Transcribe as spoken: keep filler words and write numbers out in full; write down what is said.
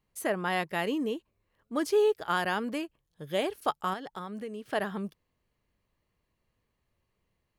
سرمایہ کاری نے مجھے ایک آرام دہ غیر فعال آمدنی فراہم کی۔